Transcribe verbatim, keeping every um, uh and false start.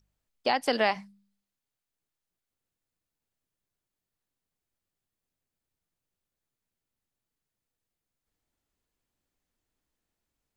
क्या चल रहा है?